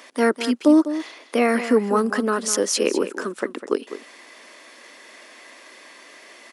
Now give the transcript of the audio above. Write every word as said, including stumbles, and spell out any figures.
There are people there whom one could not associate with comfortably.